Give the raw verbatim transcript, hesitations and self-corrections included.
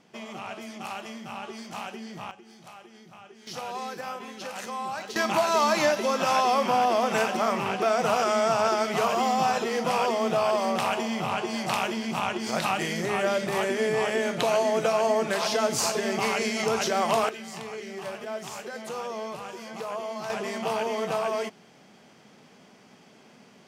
شادم که خاک پای غلامانتم برم یا علی مولا علی علی بالا نشسته ای و جهان زیر دست تو یا علی مولا